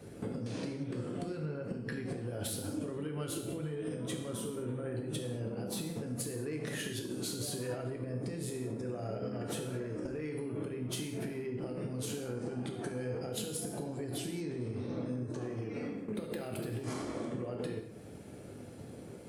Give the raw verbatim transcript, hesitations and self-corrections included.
timp până în clipele astea. Problema se pune în ce măsură noile generații înțeleg și să se alimenteze de la acele reguli, principii, atmosferă, pentru că această conviețuire între toate artele luate